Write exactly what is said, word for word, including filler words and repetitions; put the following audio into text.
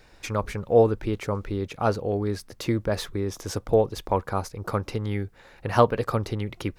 option or the Patreon page. As always, the two best ways to support this podcast and continue and help it to continue to keep